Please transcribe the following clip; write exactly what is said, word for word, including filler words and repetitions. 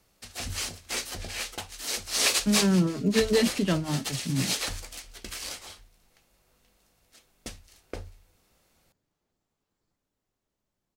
うん、全然好きじゃない、私も。